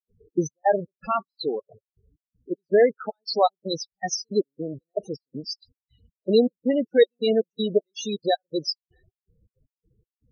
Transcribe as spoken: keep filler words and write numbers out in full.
is that of the topsoil. It's very Christ-like in its passivity and beneficence, and in the penetrating energy that issues out of its